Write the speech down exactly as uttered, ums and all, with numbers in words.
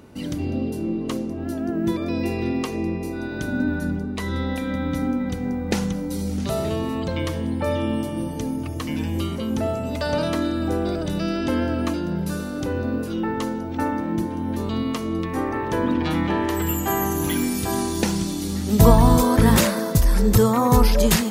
Город, дожди,